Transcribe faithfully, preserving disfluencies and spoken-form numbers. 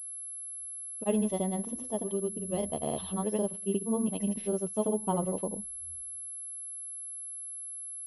Writing sentences that would be read by hundreds of people makes me feel so powerful.